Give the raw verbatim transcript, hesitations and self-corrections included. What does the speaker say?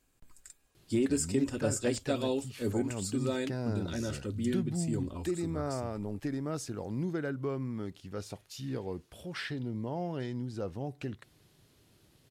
Jedes Kind hat das Recht darauf, erwünscht zu sein und in einer stabilen Beziehung aufzuwachsen. Donc Téléma, c'est leur nouvel album qui va sortir prochainement et nous avons quelques